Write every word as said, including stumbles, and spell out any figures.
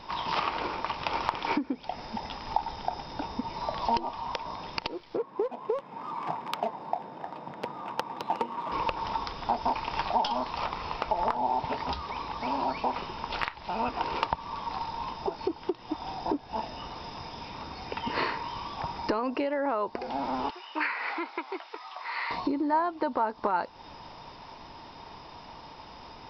Don't get her, Hope. You love the buck buck.